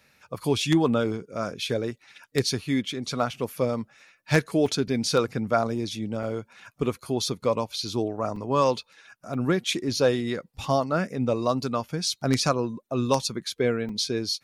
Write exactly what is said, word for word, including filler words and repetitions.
Of course, you will know, uh, Shelley, it's a huge international firm headquartered in Silicon Valley, as you know, but of course have got offices all around the world. And Rich is a partner in the London office, and he's had a, a lot of experiences